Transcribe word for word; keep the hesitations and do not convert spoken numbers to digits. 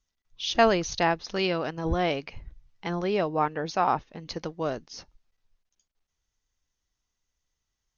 Shelly stabs Leo in the leg, and Leo wanders off into the woods.